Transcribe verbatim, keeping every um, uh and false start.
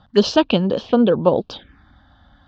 The second thunderbolt.